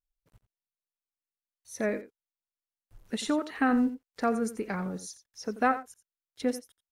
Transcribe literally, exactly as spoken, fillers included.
So the shorthand tells us the hours. So that's just